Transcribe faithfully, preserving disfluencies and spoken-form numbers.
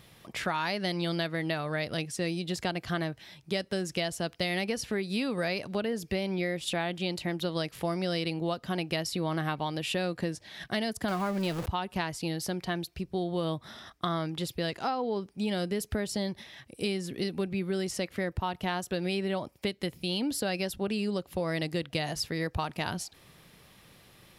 try, then you'll never know, right? Like, so you just got to kind of get those guests up there. And I guess for you, right, what has been your strategy in terms of like formulating what kind of guests you want to have on the show? Because I know it's kind of hard when you have a podcast. You know, sometimes people will um, just be like, oh, well, you know, this person is it would be really sick for your podcast, but maybe they don't fit the theme. So I guess what do you look for in a good guest for your podcast?